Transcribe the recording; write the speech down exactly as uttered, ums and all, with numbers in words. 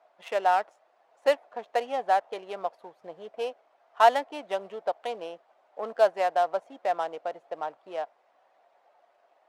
Martial arts सिर्फ खश्तरिया ज़ात के लिए मखसूस नहीं थे, हालांकि जंगजू तबके ने उनका ज़्यादा वसी पैमाने पर इस्तेमाल किया।